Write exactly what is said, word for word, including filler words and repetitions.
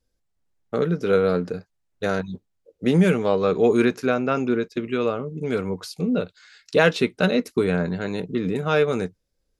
Öyledir herhalde. Yani bilmiyorum vallahi, o üretilenden de üretebiliyorlar mı bilmiyorum o kısmını da. Gerçekten et bu yani. Hani bildiğin hayvan eti.